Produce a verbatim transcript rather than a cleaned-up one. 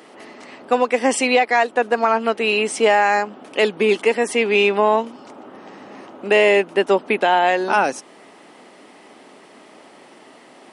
como que recibía cartas de malas noticias, el bill que recibimos de, de tu hospital. Ah, sí.